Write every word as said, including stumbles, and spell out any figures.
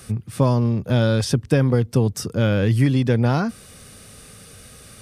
van uh, september tot uh, juli daarna.